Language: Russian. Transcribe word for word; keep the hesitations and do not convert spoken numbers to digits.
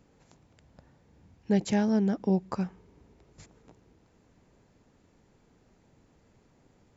начало на окко